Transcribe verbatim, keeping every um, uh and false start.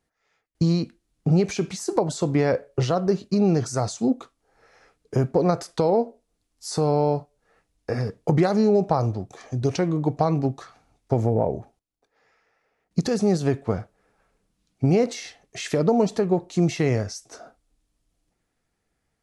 i nie przypisywał sobie żadnych innych zasług ponad to, co objawił mu Pan Bóg, do czego go Pan Bóg powołał. I to jest niezwykłe. Mieć świadomość tego, kim się jest.